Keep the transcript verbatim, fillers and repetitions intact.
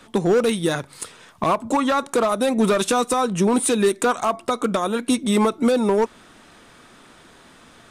तो हो रही है। आपको याद करा दें, गुज़श्ता साल जून से लेकर अब तक डॉलर की कीमत में नौ